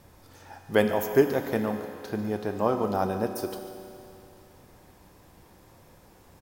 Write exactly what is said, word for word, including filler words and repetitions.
wenn auf Bilderkennung trainierte neuronale Netze drücken.